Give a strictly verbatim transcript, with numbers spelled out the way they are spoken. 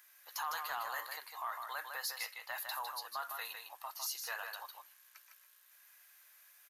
Metallica, Linkin Park, Limp Bizkit, Deftones et Mudvayne ont participé à la tournée.